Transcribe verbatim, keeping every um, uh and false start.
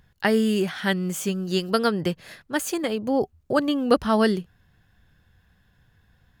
ꯑꯩ ꯍꯟꯁꯤꯡ ꯌꯦꯡꯕ ꯉꯝꯗꯦ, ꯃꯁꯤꯅ ꯑꯩꯕꯨ ꯑꯣꯅꯤꯡꯕ ꯐꯥꯎꯍꯜꯂꯤ꯫